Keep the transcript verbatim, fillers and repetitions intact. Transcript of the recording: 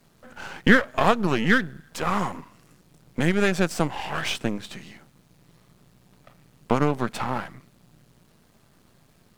You're ugly. You're dumb. Maybe they said some harsh things to you. But over time,